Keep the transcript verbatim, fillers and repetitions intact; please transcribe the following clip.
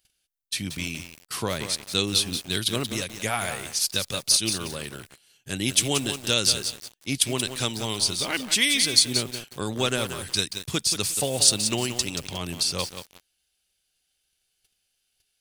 to be Christ. Those who there's going to be a guy step up sooner or later. And each one that does it, each one that comes along and says, I'm Jesus, you know, or whatever, that puts the false anointing upon himself.